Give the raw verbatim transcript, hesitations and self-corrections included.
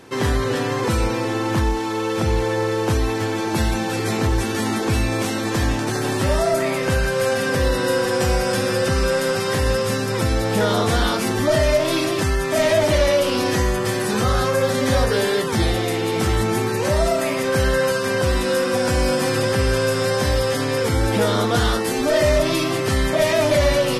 Come out and play, hey, hey.